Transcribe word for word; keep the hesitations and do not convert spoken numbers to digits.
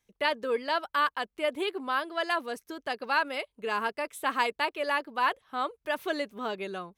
एकटा दुर्लभ आ अत्यधिक माङ्गवला वस्तु तकबामे ग्राहकक सहायता कयलाक बाद हम प्रफुल्लित भऽ गेलहुँ।